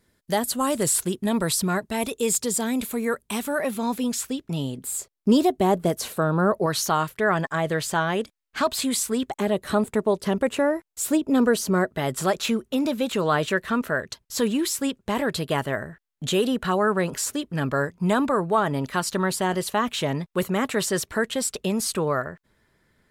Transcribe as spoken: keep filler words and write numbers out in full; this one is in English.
That's why the Sleep Number Smart Bed is designed for your ever-evolving sleep needs. Need a bed that's firmer or softer on either side? Helps you sleep at a comfortable temperature? Sleep Number Smart Beds let you individualize your comfort, so you sleep better together. J D Power ranks Sleep Number number one in customer satisfaction with mattresses purchased in-store.